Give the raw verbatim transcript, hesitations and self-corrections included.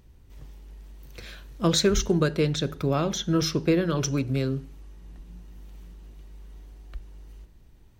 Els seus combatents actuals no superen els vuit mil.